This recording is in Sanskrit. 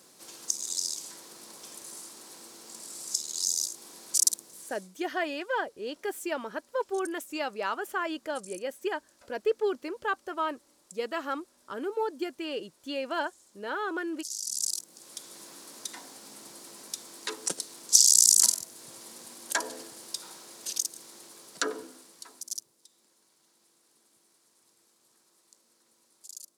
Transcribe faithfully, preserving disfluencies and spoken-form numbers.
सद्यः एव एकस्य महत्त्वपूर्णस्य व्यावसायिकव्ययस्य प्रतिपूर्तिं प्राप्तवान्, यदहम् अनुमोद्यते इत्येव न अमन्वि।